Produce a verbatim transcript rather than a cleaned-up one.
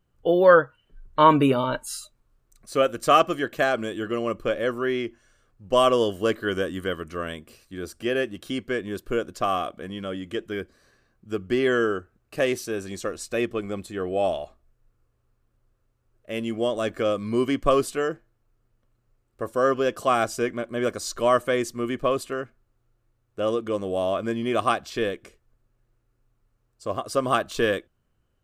or ambiance. So at the top of your cabinet, you're going to want to put every bottle of liquor that you've ever drank. You just get it, you keep it, and you just put it at the top. And, you know, you get the the beer cases and you start stapling them to your wall. And you want like a movie poster, preferably a classic, maybe like a Scarface movie poster. That'll look good on the wall. And then you need a hot chick. So some hot chick.